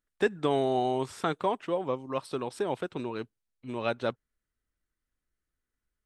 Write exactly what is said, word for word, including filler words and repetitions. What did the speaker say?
peut-être dans cinq ans, tu vois, on va vouloir se lancer. En fait, on aurait, on aura déjà